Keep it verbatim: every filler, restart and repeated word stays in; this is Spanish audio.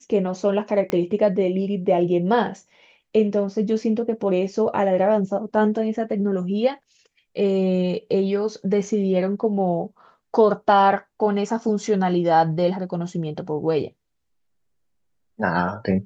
que no son las características de Lilith de alguien más. Entonces yo siento que por eso, al haber avanzado tanto en esa tecnología, eh, ellos decidieron como cortar con esa funcionalidad del reconocimiento por huella. Ah, ok.